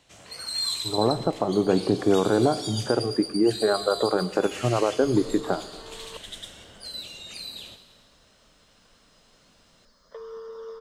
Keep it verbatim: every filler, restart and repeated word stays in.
Nola zapaldu daiteke horrela infernutik ihesean datorren pertsona baten bizitza?